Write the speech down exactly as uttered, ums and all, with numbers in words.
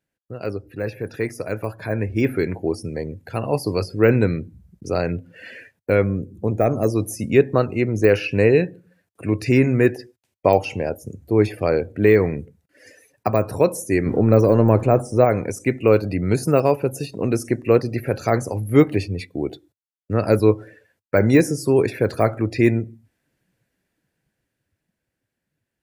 Ne, also vielleicht verträgst du einfach keine Hefe in großen Mengen. Kann auch so was random sein. Ähm, und dann assoziiert man eben sehr schnell Gluten mit Bauchschmerzen, Durchfall, Blähungen. Aber trotzdem, um das auch nochmal klar zu sagen, es gibt Leute, die müssen darauf verzichten und es gibt Leute, die vertragen es auch wirklich nicht gut. Ne, also bei mir ist es so, ich vertrage Gluten